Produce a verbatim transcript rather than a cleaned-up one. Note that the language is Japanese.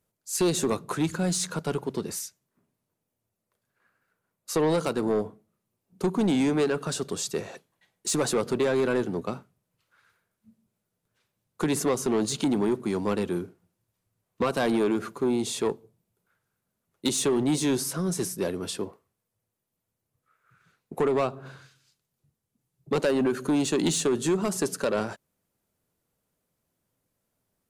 聖書が繰り返し語ることです。その中でも特に有名な箇所としてしばしば取り上げられるのが、クリスマスの時期にもよく読まれるマタイによる福音書一章にじゅうさん節でありましょう。これはマタイによる福音書一章じゅうはち節から